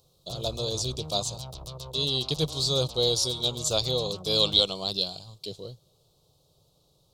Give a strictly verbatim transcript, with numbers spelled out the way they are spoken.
Hablando de eso y te pasa. ¿Y qué te puso después en el mensaje o te dolió nomás ya? ¿Qué fue?